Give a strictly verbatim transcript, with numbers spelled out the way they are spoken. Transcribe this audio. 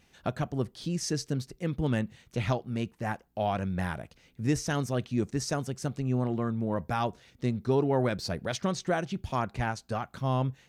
a couple of key systems to implement to help make that automatic. If this sounds like you, if this sounds like something you want to learn more about, then go to our website, restaurant strategy podcast dot com